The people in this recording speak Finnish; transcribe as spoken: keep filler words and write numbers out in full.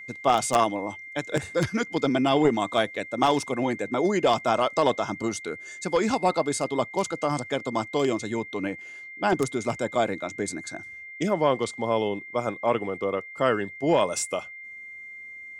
päässä aamulla. Et, et, nyt muuten mennään uimaan kaikkea, että mä uskon uintiin, että me uidaan tää talo tähän pystyyn. Se voi ihan vakavissaan tulla koska tahansa kertomaan, että toi on se juttu, niin mä en pystyisi lähteä Kairin kanssa bisnekseen. Ihan vaan, koska mä haluan vähän argumentoida Kairin puolesta.